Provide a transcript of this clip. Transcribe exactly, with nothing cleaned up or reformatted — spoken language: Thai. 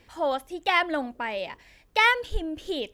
โพสต์ที่แก้มลงไปอ่ะแก้มพิมพ์ผิด